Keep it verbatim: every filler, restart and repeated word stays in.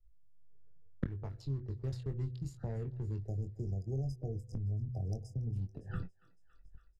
Le parti était persuadé qu'Israël faisait arrêter la violence palestinienne par l'action militaire.